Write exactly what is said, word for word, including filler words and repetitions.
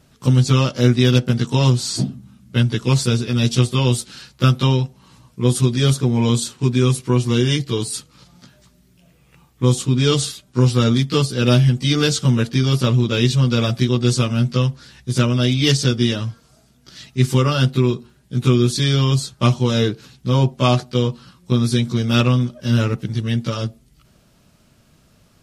comenzó el día de Pentecostés, Pentecostés en Hechos dos. Tanto los judíos como los judíos proselitos. Los judíos proselitos eran gentiles convertidos al judaísmo del Antiguo Testamento. Estaban allí ese día y fueron intru- introducidos bajo el nuevo pacto cuando se inclinaron en el arrepentimiento